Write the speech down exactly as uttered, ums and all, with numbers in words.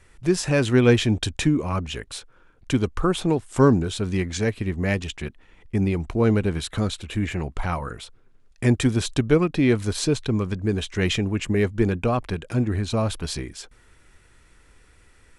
This has relation to two objects: to the personal firmness of the executive magistrate in the employment of his constitutional powers, and to the stability of the system of administration which may have been adopted under his auspices.